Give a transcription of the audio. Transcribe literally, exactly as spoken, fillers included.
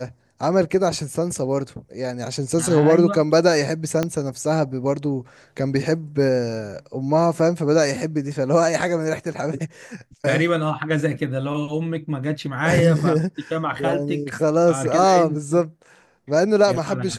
عمل كده عشان سانسا برضه، يعني عشان سانسا هو برضه ايوه. كان بدأ يحب سانسا نفسها ب- برضه كان بيحب آه، امها، فاهم؟ فبدأ يحب دي، فاللي هو اي حاجه من ريحه الحمام. فاهم؟ تقريبا اه حاجه زي كده، اللي هو امك ما جاتش معايا فكنت مع يعني خالتك. خلاص، بعد كده اه انت. بالظبط. مع انه لا، يا ما حبش